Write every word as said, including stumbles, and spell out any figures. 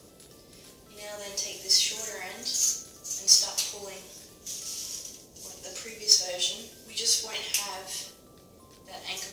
Now then take this shorter end and start pulling like the previous version. We just won't have that anchor